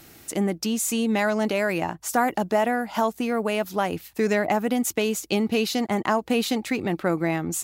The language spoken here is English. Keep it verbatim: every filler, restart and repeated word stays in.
in the D C, Maryland area start a better, healthier way of life through their evidence-based inpatient and outpatient treatment programs.